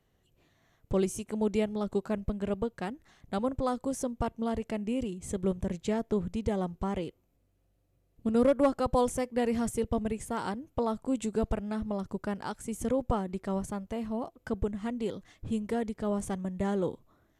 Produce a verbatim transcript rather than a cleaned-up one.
Polisi kemudian melakukan penggerebekan, namun pelaku sempat melarikan diri sebelum terjatuh di dalam parit. Menurut Wakapolsek, dari hasil pemeriksaan, pelaku juga pernah melakukan aksi serupa di kawasan Teho, Kebun Handil, hingga di kawasan Mendalo.